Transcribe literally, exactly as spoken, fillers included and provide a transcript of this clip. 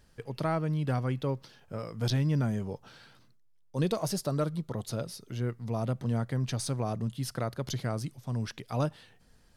otrávení, dávají to veřejně najevo. On je to asi standardní proces, že vláda po nějakém čase vládnutí zkrátka přichází o fanoušky, ale